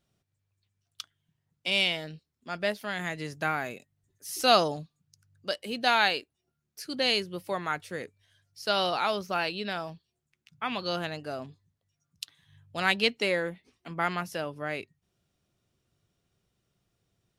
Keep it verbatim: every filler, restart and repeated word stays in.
And my best friend had just died. So, but he died two days before my trip. So I was like, you know, I'm going to go ahead and go. When I get there, I'm by myself, right?